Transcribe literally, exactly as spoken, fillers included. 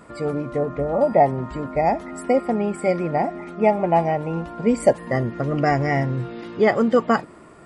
Joey Dodo, dan juga Stephanie Selina yang menangani riset dan pengembangan. Ya, untuk Pak